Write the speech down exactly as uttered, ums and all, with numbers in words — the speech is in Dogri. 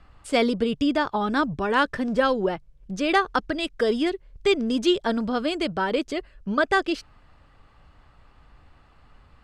सैलेब्रिटी दा औना बड़ा खंझाऊ ऐ जेह्ड़ा अपने करियर ते निजी अनुभवें दे बारे च मता किश